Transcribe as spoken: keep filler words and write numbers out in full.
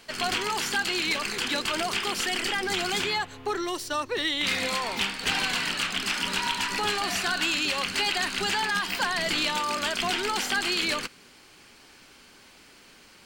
Por los sabios, yo conozco Serrano y Olaya por los sabios. Por los sabios, que después de la feria, ole por los sabios.